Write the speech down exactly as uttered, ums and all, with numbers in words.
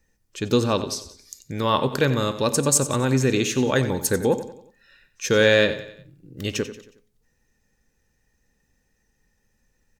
Čiže dosť halus. No a okrem placeba sa v analýze riešilo aj nocebo, čo je niečo